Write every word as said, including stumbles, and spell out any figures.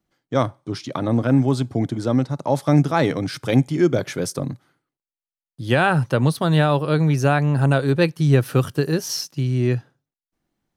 Ja, durch die anderen Rennen, wo sie Punkte gesammelt hat, auf Rang drei und sprengt die Oeberg-Schwestern. Ja, da muss man ja auch irgendwie sagen, Hanna Oeberg, die hier Vierte ist, die